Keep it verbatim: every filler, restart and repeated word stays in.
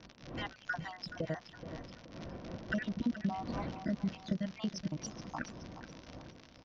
to the basement.